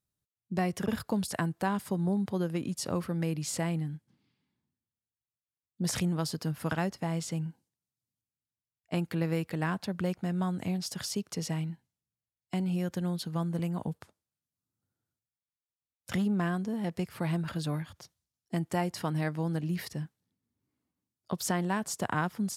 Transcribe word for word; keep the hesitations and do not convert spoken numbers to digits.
Bij terugkomst aan tafel mompelden we iets over medicijnen. Misschien was het een vooruitwijzing. Enkele weken later bleek mijn man ernstig ziek te zijn en hielden onze wandelingen op. Drie maanden heb ik voor hem gezorgd, een tijd van herwonnen liefde. Op zijn laatste avond